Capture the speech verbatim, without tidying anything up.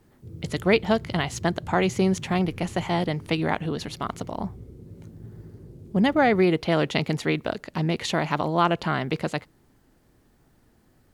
It's a great hook, and I spent the party scenes trying to guess ahead and figure out who was responsible. Whenever I read a Taylor Jenkins Reid book, I make sure I have a lot of time because I